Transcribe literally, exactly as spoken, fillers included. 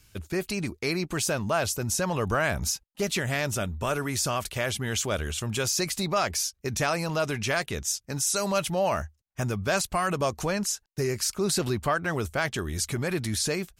at fifty to eighty percent less than similar brands. Get your hands on buttery soft cashmere sweaters from just sixty bucks, Italian leather jackets, and so much more. And the best part about Quince, they exclusively partner with factories committed to safe,